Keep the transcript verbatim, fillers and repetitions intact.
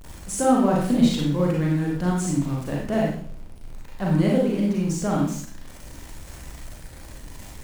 The Star-Wife finished embroidering her dancing cloth that day, and whenever the Indians danced,